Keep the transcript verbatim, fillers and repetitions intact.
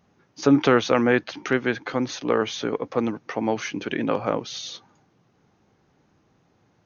Senators are made Privy Councillors upon promotion to the Inner House.